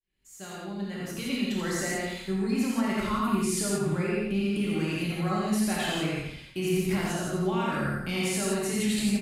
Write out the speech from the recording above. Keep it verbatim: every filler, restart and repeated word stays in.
So a woman that was giving the tour said the reason why the coffee is so great in Italy, in Rome especially, is because of the water. And so it's interesting